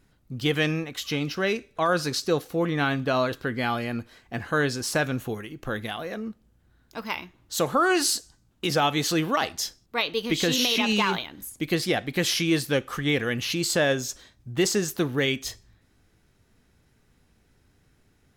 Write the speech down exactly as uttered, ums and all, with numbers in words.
given exchange rate, ours is still forty-nine dollars per galleon, and hers is seven forty per galleon. Okay. So hers is obviously right. Right, because, because she made she, up galleons. Because, yeah, because she is the creator, and she says, this is the rate